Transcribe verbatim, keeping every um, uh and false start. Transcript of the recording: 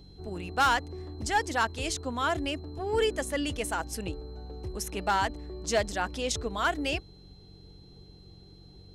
पूरी बात जज राकेश कुमार ने पूरी तसल्ली के साथ सुनी। उसके बाद जज राकेश कुमार ने